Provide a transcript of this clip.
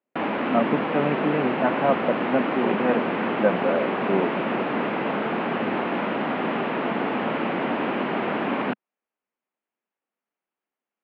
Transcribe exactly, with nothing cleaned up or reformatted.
हाँ, कुछ समय के लिए विशाखापत्तनम के उधर मतलब जो